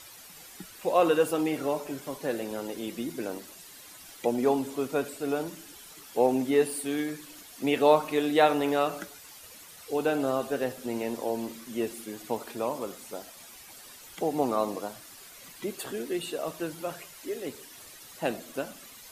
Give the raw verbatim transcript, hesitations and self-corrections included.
på alle disse mirakelfortellingene i Bibelen, om jomfrufødselen, om Jesu mirakelgjerninger, og denne beretningen om Jesu forklarelse, og mange andre. De tror ikke at det virkelig hendte